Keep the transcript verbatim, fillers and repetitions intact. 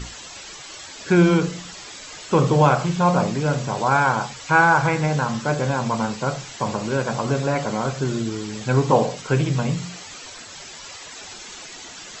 คือส่วนตัวพี่ชอบหลายเรื่องแต่ว่าถ้าให้แนะนำก็จะแนะนำประมาณสักสองสามเรื่องกันเอาเรื่องแรกกันแล้วก็คือนารูโตะเคยได้ยินไหม